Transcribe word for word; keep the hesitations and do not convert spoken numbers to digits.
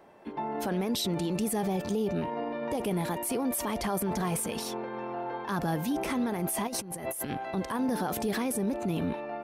Von Menschen, die in dieser Welt leben, der Generation zweitausenddreißig. Aber wie kann man ein Zeichen setzen und andere auf die Reise mitnehmen?